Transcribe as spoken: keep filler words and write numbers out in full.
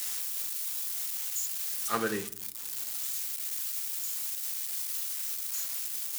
عمل ايه؟